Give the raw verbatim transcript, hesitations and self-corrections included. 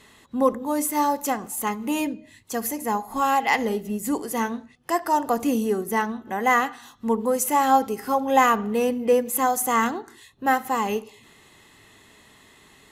Một ngôi sao chẳng sáng đêm, trong sách giáo khoa đã lấy ví dụ rằng các con có thể hiểu rằng đó là một ngôi sao thì không làm nên đêm sao sáng, mà phải